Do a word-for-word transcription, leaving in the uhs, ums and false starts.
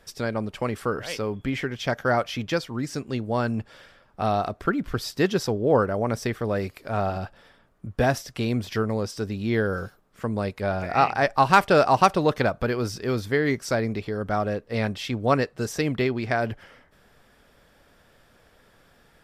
tonight on the twenty-first. Right. So be sure to check her out. She just recently won uh, a pretty prestigious award. I want to say for like uh, best games journalist of the year from like uh, I, I'll have to I'll have to look it up. But it was it was very exciting to hear about it, and she won it the same day we had